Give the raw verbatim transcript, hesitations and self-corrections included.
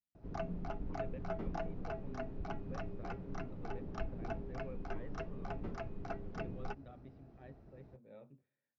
der Webcam und Webseiten, also Webseiten sehr hohe Preise verlangen. Wir wollten da ein bisschen preisbrecher werden.